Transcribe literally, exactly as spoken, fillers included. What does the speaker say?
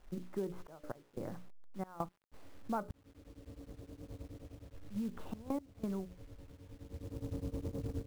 good stuff right there. Now, my you can and